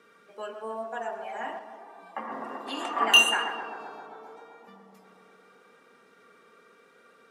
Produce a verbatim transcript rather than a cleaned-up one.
polvo para hornear y la sal.